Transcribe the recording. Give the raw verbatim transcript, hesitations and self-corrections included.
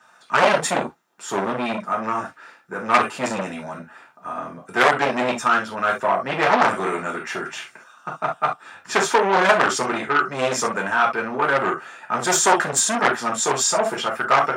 I am too. So let me, I'm not, I'm not accusing anyone. Um, there have been many times when I thought, maybe I want to go to another church. Just for whatever. Somebody hurt me, something happened, whatever. I'm just so consumed because I'm so selfish. I forgot that